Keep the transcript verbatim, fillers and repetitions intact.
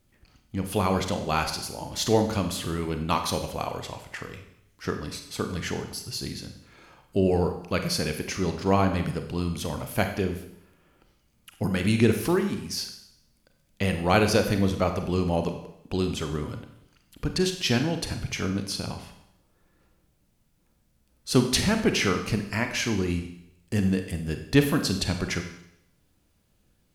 You know, flowers don't last as long. A storm comes through and knocks all the flowers off a tree. Certainly, certainly shortens the season. Or, like I said, if it's real dry, maybe the blooms aren't effective. Or maybe you get a freeze, and right as that thing was about to bloom, all the blooms are ruined. But just general temperature in itself. So temperature can actually, in the in the difference in temperature